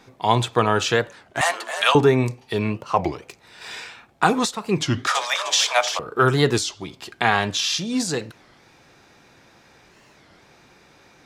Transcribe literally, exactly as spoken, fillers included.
entrepreneurship, and building in public. I was talking to Colleen Schnettler earlier this week, and she's a